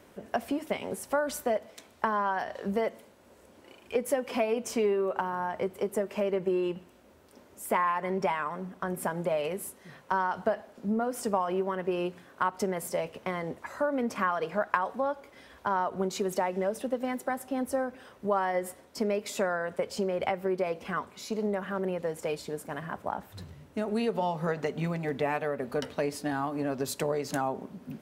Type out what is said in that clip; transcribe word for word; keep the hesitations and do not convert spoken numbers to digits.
A few things. First, that uh, that it's okay to uh, it, it's okay to be sad and down on some days, uh, but most of all, you want to be optimistic. And her mentality, her outlook, uh, when she was diagnosed with advanced breast cancer, was to make sure that she made every day count, because she didn't know how many of those days she was going to have left. You know, we have all heard that you and your dad are at a good place now. You know, the stories now